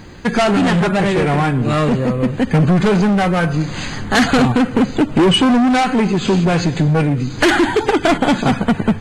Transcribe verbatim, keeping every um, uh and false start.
کمپیوټر زنده‌باد دي یو څو نمونه اخلي چې څوک داسې ټیونر دي